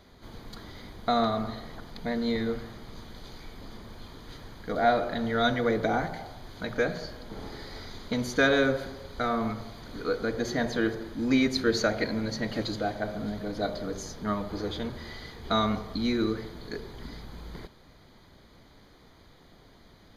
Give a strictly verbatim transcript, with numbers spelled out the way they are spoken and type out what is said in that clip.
Um, when you go out and you're on your way back, like this, instead of, um, like this hand sort of leads for a second and then this hand catches back up and then it goes out to its normal position, um, you